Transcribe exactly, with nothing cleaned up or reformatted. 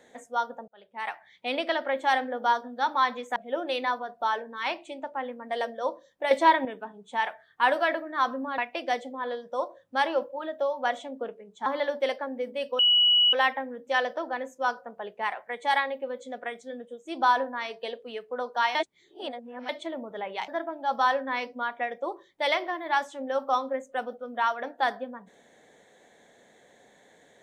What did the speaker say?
స్వాగతం పలికారు. ఎన్నికల ప్రచారంలో భాగంగా మాజీ సభ్యులు నేనావత్ బాలు నాయక్ చింతపల్లి మండలంలో ప్రచారం నిర్వహించారు. అడుగడుగున అభిమాన పట్టి గజమాలలతో మరియు పూలతో వర్షం కురిపించారు. మహిళలు తిలకం దిద్ది కోలాటం నృత్యాలతో ఘన స్వాగతం పలికారు. ప్రచారానికి వచ్చిన ప్రజలను చూసి బాలు నాయక్ గెలుపు ఎప్పుడో ఖాయం చర్చలు మొదలయ్యాయి. సందర్భంగా బాలు నాయక్ మాట్లాడుతూ తెలంగాణ రాష్ట్రంలో కాంగ్రెస్ ప్రభుత్వం రావడం తథ్యమన్నారు.